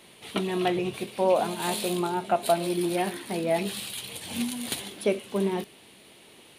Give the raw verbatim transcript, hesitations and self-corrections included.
Pinamalingki po ang ating mga kapamilya. Ayan. Check po natin.